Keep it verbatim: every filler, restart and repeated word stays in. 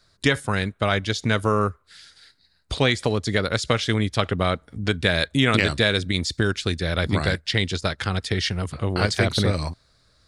different, but I just never placed all it together, especially when you talked about the dead, you know, yeah. the dead as being spiritually dead. I think right. that changes that connotation of, of what's I think happening. So.